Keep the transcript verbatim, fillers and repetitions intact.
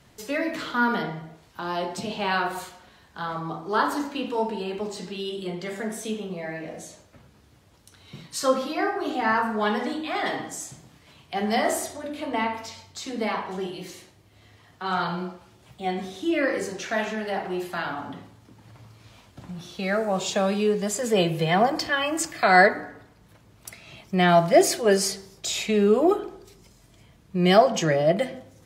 It's very common uh, to have um, lots of people be able to be in different seating areas. So here we have one of the ends, and this would connect to that leaf. Um, and here is a treasure that we found. And here we'll show you, this is a Valentine's card. Now this was to Mildred